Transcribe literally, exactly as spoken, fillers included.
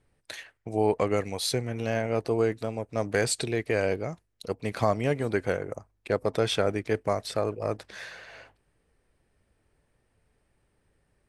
वो अगर मुझसे मिलने आएगा तो वो एकदम अपना बेस्ट लेके आएगा। अपनी खामियां क्यों दिखाएगा? क्या पता शादी के पाँच साल बाद।